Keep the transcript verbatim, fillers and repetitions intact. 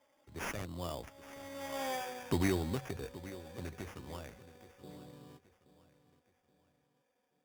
the same world, but we all look at it in a different way.